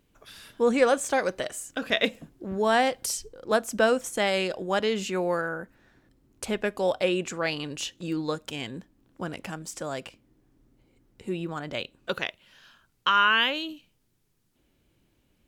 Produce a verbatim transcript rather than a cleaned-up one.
Well, here, let's start with this. Okay. What, let's both say, what is your typical age range you look in when it comes to, like, who you want to date? Okay. I